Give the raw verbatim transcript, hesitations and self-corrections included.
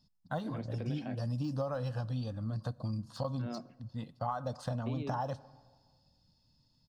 احنا ما ايوه، يعني استفدناش دي حاجه. يعني دي اداره ايه غبيه، لما انت تكون فاضل اه. في في عقدك سنه وانت هي عارف